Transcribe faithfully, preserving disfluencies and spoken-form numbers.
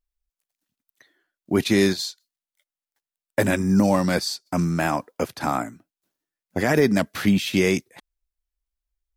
which is an enormous amount of time. Like, I didn't appreciate